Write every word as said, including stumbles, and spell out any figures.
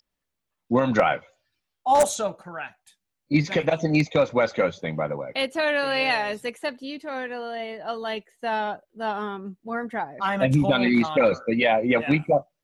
Worm Drive. Also correct. East Co- that's an East Coast, West Coast thing, by the way. It totally it is. is, except you totally uh, like the the um Worm Drive. I'm a and he's on the East Coast, but yeah, yeah, yeah. we got